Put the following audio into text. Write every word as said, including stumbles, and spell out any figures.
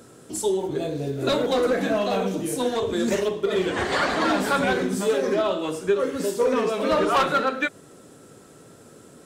نصور بها. لا لا لا بغيت تصور بها بالرب بنينه. سامعك مزيان يا الله سيدي.